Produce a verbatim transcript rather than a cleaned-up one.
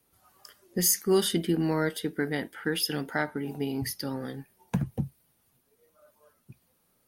The school should do more to prevent personal property being stolen.